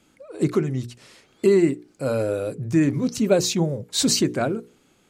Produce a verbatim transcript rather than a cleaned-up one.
économiques et euh, des motivations sociétales